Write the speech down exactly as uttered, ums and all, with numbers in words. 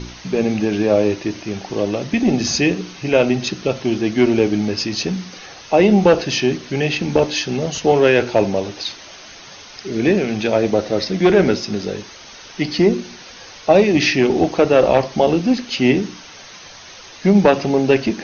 benim de riayet ettiğim kurallar. Birincisi, hilalin çıplak gözle görülebilmesi için ayın batışı güneşin batışından sonraya kalmalıdır. Öyle ya, önce ay batarsa göremezsiniz ayı. İki, ay ışığı o kadar artmalıdır ki gün batımındaki